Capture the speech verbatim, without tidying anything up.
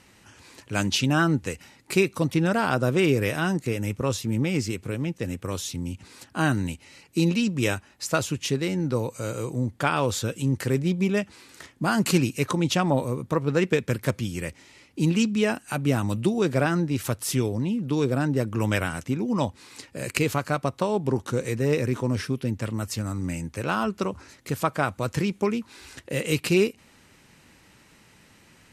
lancinante, che continuerà ad avere anche nei prossimi mesi e probabilmente nei prossimi anni. In Libia sta succedendo eh, un caos incredibile, ma anche lì, e cominciamo eh, proprio da lì per, per capire. In Libia abbiamo due grandi fazioni, due grandi agglomerati, l'uno eh, che fa capo a Tobruk ed è riconosciuto internazionalmente, l'altro che fa capo a Tripoli eh, e che